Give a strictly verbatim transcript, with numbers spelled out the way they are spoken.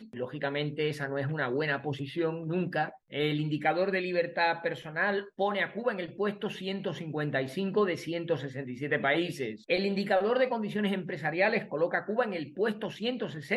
Lógicamente esa no es una buena posición nunca. El indicador de libertad personal pone a Cuba en el puesto ciento cincuenta y cinco de ciento sesenta y siete países. El indicador de condiciones empresariales coloca a Cuba en el puesto ciento sesenta